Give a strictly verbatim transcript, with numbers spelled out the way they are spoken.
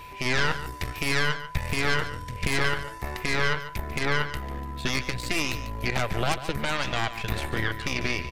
here, here, here, here, here, here. So you can see you have lots of mounting options for your T V.